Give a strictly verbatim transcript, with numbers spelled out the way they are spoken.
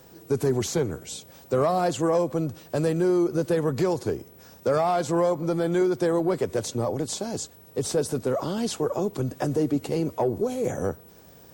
that they were sinners. Their eyes were opened and they knew that they were guilty. Their eyes were opened and they knew that they were wicked. That's not what it says. It says that their eyes were opened and they became aware